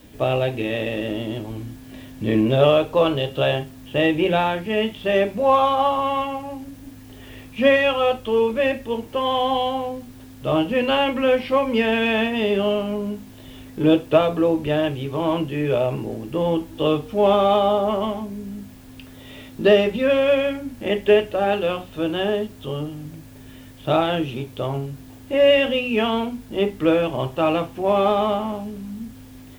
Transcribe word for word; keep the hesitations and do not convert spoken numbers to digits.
Par la guerre, nul ne reconnaîtrait ces villages et ces bois. J'ai retrouvé pourtant dans une humble chaumière le tableau bien vivant du hameau d'autrefois. Des vieux étaient à leurs fenêtres, s'agitant et riant et pleurant à la fois.